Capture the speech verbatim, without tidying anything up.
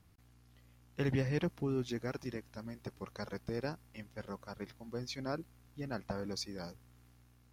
El viajero pudo llegar directamente por carretera, en ferrocarril convencional y en alta velocidad.